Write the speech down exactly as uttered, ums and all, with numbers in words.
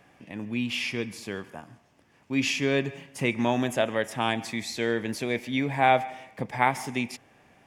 and we should serve them. We should take moments out of our time to serve. And so if you have capacity to